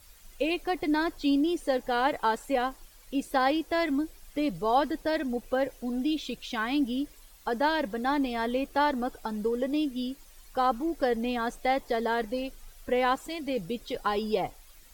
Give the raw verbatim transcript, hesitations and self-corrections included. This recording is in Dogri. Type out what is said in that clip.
एह् घटना चीनी सरकार आसेआ ईसाई धर्म ते बौद्ध धर्म उप्पर उं'दी शिक्षाएं गी अधार बनाने आह्‌ले धार्मक अंदोलनें गी काबू करने आस्तै चला'रदे प्रयासें दे बिच्च आई ऐ।